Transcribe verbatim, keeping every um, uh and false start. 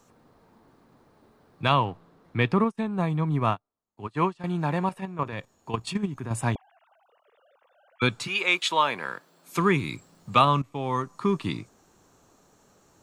なお、メトロ線内のみはご乗車になれませんのでご注意ください。The ティーエイチ liner three bound for Kuki.